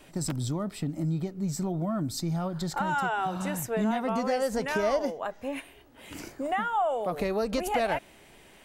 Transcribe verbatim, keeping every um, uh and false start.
this absorption, and you get these little worms. See how it just kind of... Oh, just when You never I've did that as a no, kid? No. Okay, well, it gets we better.